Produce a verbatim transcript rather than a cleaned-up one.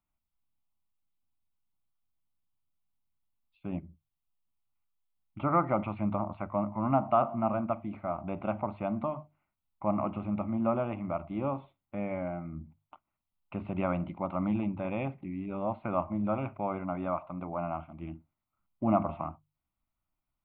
Sí. Yo creo que ochocientos, o sea, con, con una, ta- una renta fija de tres por ciento con ochocientos mil dólares invertidos, eh, que sería veinticuatro mil de interés, dividido doce dos mil dólares, puedo vivir una vida bastante buena en Argentina. Una persona.